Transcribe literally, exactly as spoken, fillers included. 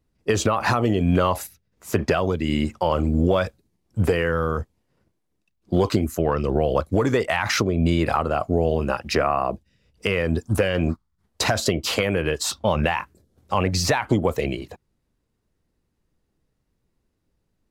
is not having enough fidelity on what they're looking for in the role. Like, what do they actually need out of that role and that job? And then testing candidates on that, on exactly what they need.